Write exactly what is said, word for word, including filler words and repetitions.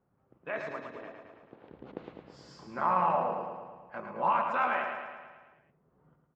This one's good. Snow, and lots of it.